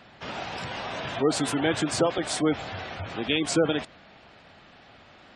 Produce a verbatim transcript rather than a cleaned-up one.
Of course, as we mentioned, Celtics with the game seven.